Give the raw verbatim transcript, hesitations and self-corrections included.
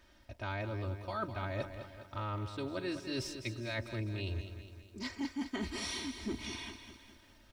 a diet, a low-carb diet. Um, so what does this exactly mean?